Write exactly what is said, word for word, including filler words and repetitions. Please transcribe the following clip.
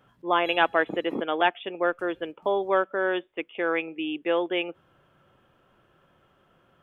lining up our citizen election workers and poll workers, securing the buildings